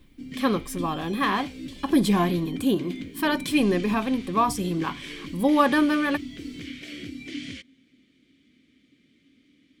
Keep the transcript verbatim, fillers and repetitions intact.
kan också vara den här, att man gör ingenting. För att kvinnor behöver inte vara så himla vårdande relationer.